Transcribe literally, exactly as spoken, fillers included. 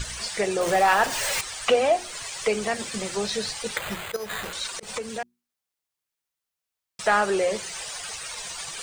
que lograr que tengan negocios exitosos, que tengan estables